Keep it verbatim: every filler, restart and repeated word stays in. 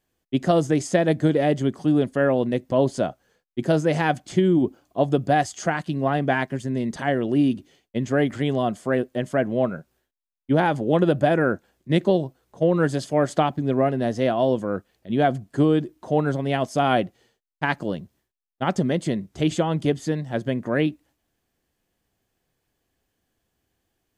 because they set a good edge with Clelin Ferrell and Nick Bosa, because they have two of the best tracking linebackers in the entire league in Dre Greenlaw and Fred, and Fred Warner. You have one of the better nickel corners as far as stopping the run in Isaiah Oliver, and you have good corners on the outside tackling. Not to mention, Tayshaun Gibson has been great.